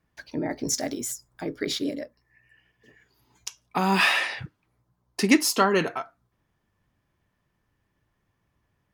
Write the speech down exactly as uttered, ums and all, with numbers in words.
African American Studies. I appreciate it. Uh, to get started,